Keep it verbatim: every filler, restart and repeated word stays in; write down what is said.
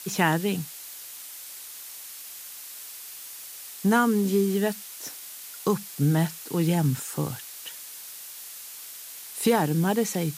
kärring. Namngivet, uppmätt och jämfört. Fjärmade sig